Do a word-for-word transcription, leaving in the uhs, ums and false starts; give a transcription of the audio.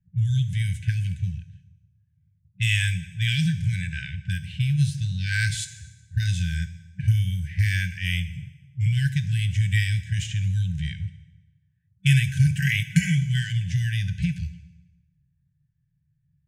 worldview of Calvin Coolidge. And the author pointed out that he was the last president who had a markedly Judeo-Christian worldview in a country where a majority of the people